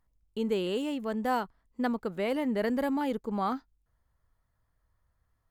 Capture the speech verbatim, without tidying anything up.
இந்த ஏஐ வந்தா நமக்கு வேலை நிரந்தரமா இருக்குமா?